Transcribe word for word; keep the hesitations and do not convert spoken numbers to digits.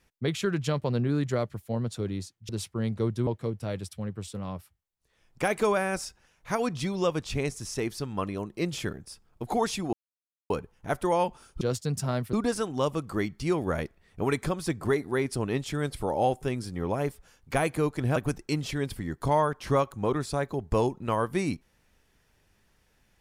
Make sure to jump on the newly dropped performance hoodies this spring. Go do code Titus, twenty percent off. Geico asks, how would you love a chance to save some money on insurance? Of course you would. After all, just in time for who doesn't love a great deal, right? And when it comes to great rates on insurance for all things in your life, Geico can help, like with insurance for your car, truck, motorcycle, boat, and R V.